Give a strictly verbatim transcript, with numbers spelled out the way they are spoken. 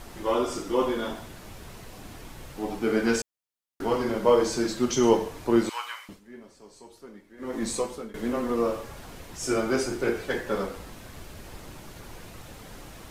dvadeset godina, od devedesete godine, bavi se isključivo proizvodnjom vina sa sopstvenih vina i sopstvenih vinograda, sedamdeset pet hektara